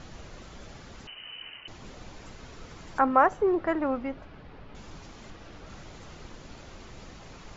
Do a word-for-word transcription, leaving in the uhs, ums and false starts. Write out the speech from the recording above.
А Масленька любит.